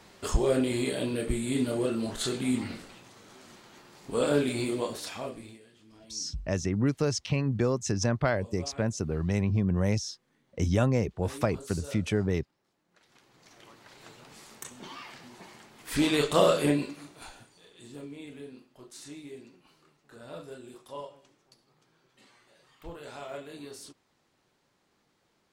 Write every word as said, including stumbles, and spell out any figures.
إخوانه النبيين والمرسلين وآله وأصحابه أجمعين. As a ruthless king builds his empire at the expense of the remaining human race, a young ape will fight for the future of apes. في لقاء جميل قدسي كهذا اللقاء طرح علي